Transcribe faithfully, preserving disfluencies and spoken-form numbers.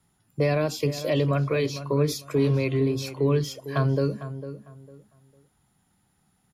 There are six elementary schools, three middle schools, and the